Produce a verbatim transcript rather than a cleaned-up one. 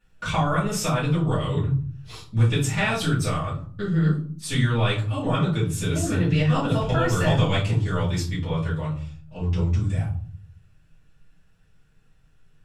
car on the side of the road with its hazards on. Mm-hmm. So you're like, oh, I'm a good citizen. I'm going to be a helpful person. Over. Although I can hear all these people out there going, oh, don't do that.